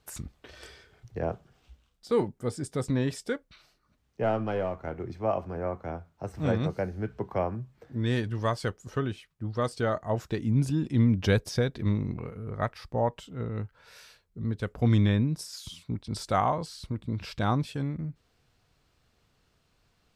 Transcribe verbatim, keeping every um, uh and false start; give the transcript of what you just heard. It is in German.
Ja. So, was ist das nächste? Ja, Mallorca. Du, ich war auf Mallorca. Hast du vielleicht mhm. noch gar nicht mitbekommen? Nee, du warst ja völlig, du warst ja auf der Insel im Jet-Set, im Radsport äh, mit der Prominenz, mit den Stars, mit den Sternchen.